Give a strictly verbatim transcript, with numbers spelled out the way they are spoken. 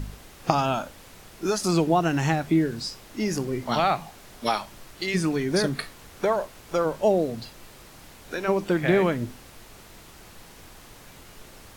Uh, this is a one and a half years. Easily. Wow. Wow. wow. Easily. They're, Some... they're, they're old. They know what they're okay. doing.